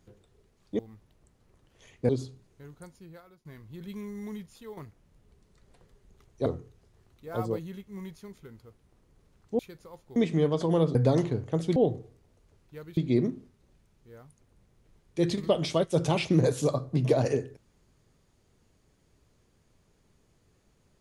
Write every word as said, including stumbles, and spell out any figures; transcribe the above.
Ja. Ja, das ja, du kannst hier alles nehmen. Hier liegen Munition. Ja. Ja, also. Aber hier liegt Munitionflinte. Wo? Ich jetzt aufgehoben. Mich mir, was auch immer das ist. Danke. Kannst du mir oh. Die habe ich die geben? Ja. Der Typ hat ein Schweizer Taschenmesser. Wie geil.